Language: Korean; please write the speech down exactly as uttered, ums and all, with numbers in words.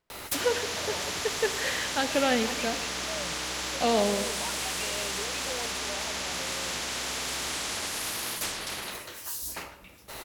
아 그러니까. 어. 만약에 놀이공원 좋아하면은